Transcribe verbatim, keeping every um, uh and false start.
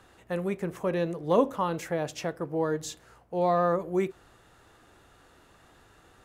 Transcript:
and we can put in low contrast checkerboards, or we